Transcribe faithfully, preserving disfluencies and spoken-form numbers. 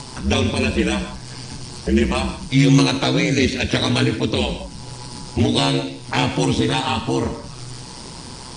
Down pala sila. Hindi ba? Yung mga tawilis at saka maliputo, mukhang apor sila, apor.